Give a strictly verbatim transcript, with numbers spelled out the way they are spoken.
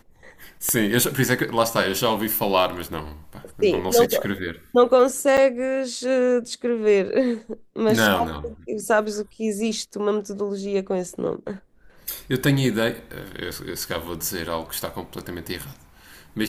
Sim, eu já- por isso é que lá está, eu já ouvi falar, mas não, pá, não, Sim, não sei não, descrever. não consegues eh, descrever, mas Não, não. sabes, sabes o que existe uma metodologia com esse nome. Eu tenho a ideia, eu, eu se calhar vou dizer algo que está completamente errado, mas